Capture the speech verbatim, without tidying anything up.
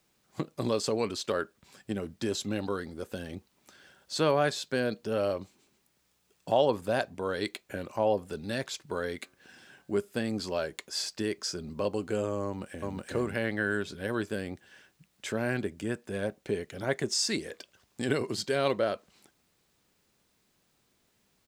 unless I wanted to start, you know, dismembering the thing. So I spent uh, all of that break and all of the next break with things like sticks and bubble gum and um, coat hangers and everything, trying to get that pick. And I could see it. You know, it was down about